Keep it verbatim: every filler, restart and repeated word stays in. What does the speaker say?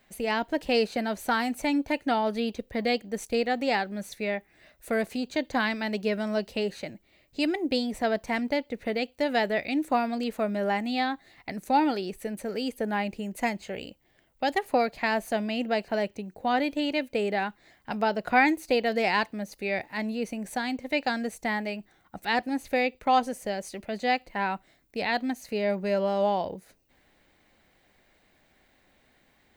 the application of science and technology to predict the state of the atmosphere for a future time and a given location. Human beings have attempted to predict the weather informally for millennia and formally since at least the nineteenth century. Weather forecasts are made by collecting quantitative data about the current state of the atmosphere and using scientific understanding of atmospheric processes to project how the atmosphere will evolve.